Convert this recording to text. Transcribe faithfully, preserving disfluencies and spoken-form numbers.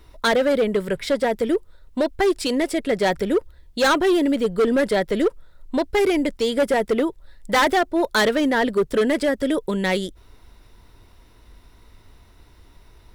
అరవై రెండు వృక్ష జాతులు, ముప్పై చిన్న చెట్ల జాతులు, యాభై ఎనిమిది గుల్మ జాతులు, ముప్పై రెండు తీగ జాతులు, దాదాపు అరవై నాలుగు తృణ జాతులు ఉన్నాయి.